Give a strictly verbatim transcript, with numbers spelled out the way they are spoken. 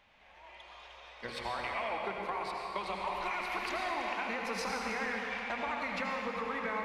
It's Hardy. Oh, good cross. Goes up off glass for two. And hits the side of the iron. And Maki John with the rebound.